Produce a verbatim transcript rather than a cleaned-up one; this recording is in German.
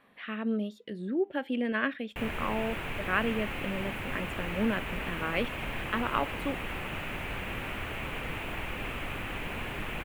haben mich super viele Nachrichten auch gerade jetzt in den letzten ein, zwei Monaten erreicht, aber auch zu